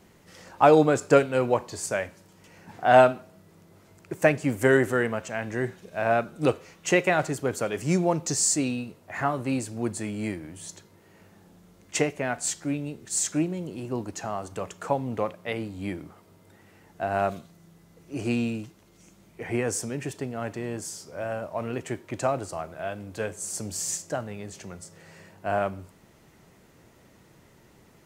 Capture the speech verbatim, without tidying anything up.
I almost don't know what to say. Um, thank you very, very much, Andrew. Uh, look, check out his website. If you want to see how these woods are used, check out screaming eagle guitars dot com dot A U. Um, he, he has some interesting ideas uh, on electric guitar design and uh, some stunning instruments. Um,